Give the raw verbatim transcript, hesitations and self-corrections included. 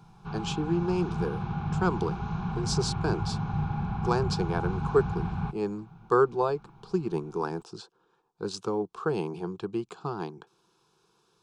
and she remained there, trembling, in suspense, glancing at him quickly, in bird-like, pleading glances, as though praying him to be kind.